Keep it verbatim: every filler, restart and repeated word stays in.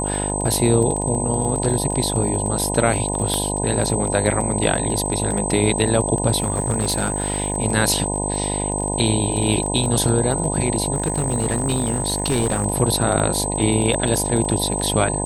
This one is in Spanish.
ha sido uno de los episodios más trágicos de la Segunda Guerra Mundial y especialmente de la ocupación japonesa en Asia. Eh, y no solo eran mujeres, sino que también eran niñas que eran forzadas eh, a la esclavitud sexual.